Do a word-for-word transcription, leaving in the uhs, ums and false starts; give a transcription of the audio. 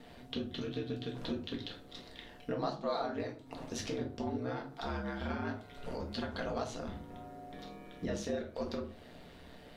Lo más probable es que me ponga a agarrar otra calabaza y hacer otro